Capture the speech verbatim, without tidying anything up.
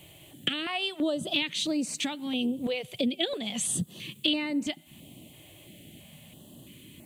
I was actually struggling with an illness, and